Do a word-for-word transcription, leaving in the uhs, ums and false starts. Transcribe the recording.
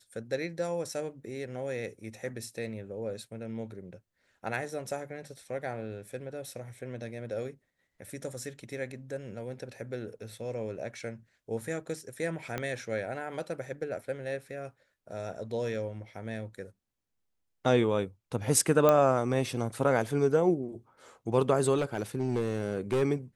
فالدليل ده هو سبب ايه ان هو ي- يتحبس تاني، اللي هو اسمه ده المجرم ده. انا عايز انصحك ان انت تتفرج على الفيلم ده، بصراحة الفيلم ده جامد قوي. فيه تفاصيل كتيرة جدا لو انت بتحب الإثارة والأكشن، وفيها قص... فيها محاماة شوية. انا عامة بحب الافلام اللي هي فيها آه، قضايا ومحاماة وكده. ايوه ايوه، طب حس كده بقى، ماشي انا هتفرج على الفيلم ده و... وبرضه عايز اقول لك على فيلم آه، جامد.